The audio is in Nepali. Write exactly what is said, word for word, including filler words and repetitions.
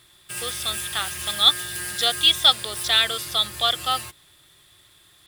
संस्थासँग जति सक्दो चाँडो सम्पर्क